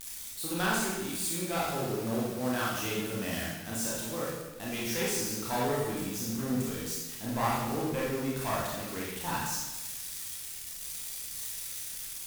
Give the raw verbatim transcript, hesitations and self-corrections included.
So the master thief soon got hold of an old worn-out jade of a mare and set to work, and made traces of collar of weeds and broom twigs, and bought an old beggarly cart and a great cask.